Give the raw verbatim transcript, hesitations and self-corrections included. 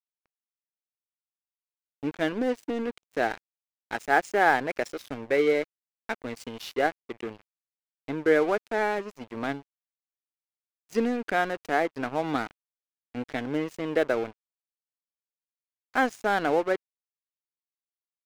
Nkramasin no kita asase a ne kɛse so bɛyɛ akwansinhyia dunum. Mbrɛ wɔtaa dzi dwuma no, dzin nkan no taa gyina hɔ ma nkramasin dadaw no. Ansaana wɔbɛ